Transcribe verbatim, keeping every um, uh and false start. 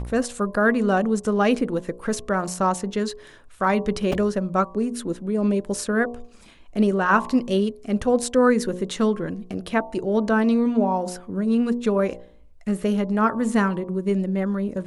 breakfast, for Gardy Ludd was delighted with the crisp brown sausages, fried potatoes, and buckwheats with real maple syrup, and he laughed and ate and told stories with the children and kept the old dining room walls ringing with joy as they had not resounded within the memory of